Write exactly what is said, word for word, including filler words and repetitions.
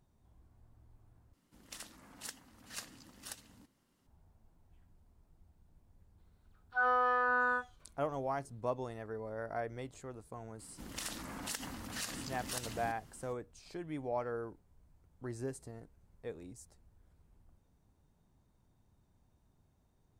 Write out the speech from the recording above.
I don't know why it's bubbling everywhere. I made sure the phone was snapped on the back, so it should be water resistant at least.